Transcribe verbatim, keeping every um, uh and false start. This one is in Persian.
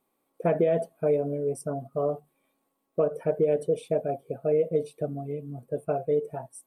طبیعت پیام‌رسان‌ها با طبیعت شبکه‌های اجتماعی متفاوت است.